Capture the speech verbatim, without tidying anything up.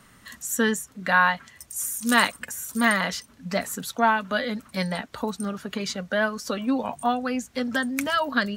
Sis, guy, smack, smash that subscribe button and that post notification bell so you are always in the know, honey.